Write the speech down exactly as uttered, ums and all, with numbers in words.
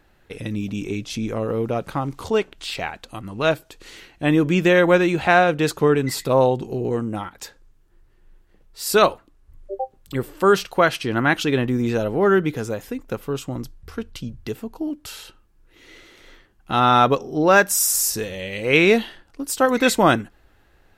N E D H E R O dot com. Click chat on the left, and you'll be there whether you have Discord installed or not. So, your first question, I'm actually going to do these out of order because I think the first one's pretty difficult. Uh, but let's say, let's start with this one.